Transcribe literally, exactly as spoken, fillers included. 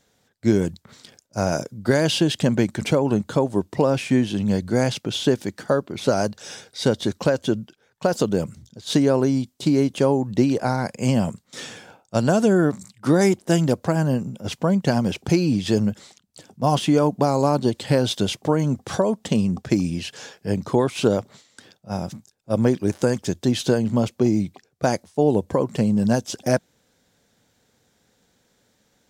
Good. Uh, grasses can be controlled in Cover Plus using a grass-specific herbicide such as clethodim, C L E T H O D I M. Another great thing to plant in uh, springtime is peas, and Mossy Oak Biologic has the spring protein peas. And of course, uh, uh, I immediately think that these things must be packed full of protein, and that's ab-